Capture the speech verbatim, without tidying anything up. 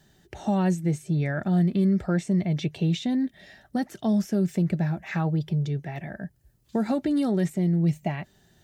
pause this year on in-person education, let's also think about how we can do better. We're hoping you'll listen with that